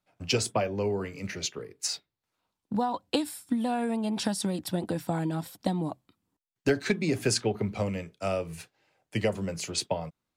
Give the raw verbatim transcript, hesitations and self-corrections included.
just by lowering interest rates. Well, if lowering interest rates won't go far enough, then what? There could be a fiscal component of the government's response.